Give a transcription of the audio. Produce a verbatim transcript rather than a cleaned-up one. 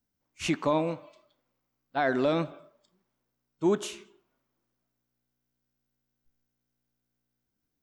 Chicão, Darlan, Tuti.